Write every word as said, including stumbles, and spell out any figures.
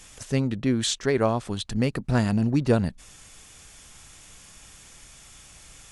The thing to do straight off was to make a plan, and we done it.